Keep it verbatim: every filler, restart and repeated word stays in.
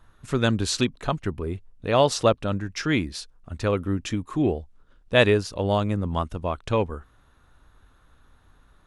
For them to sleep comfortably, they all slept under trees until it grew too cool, that is, along in the month of October.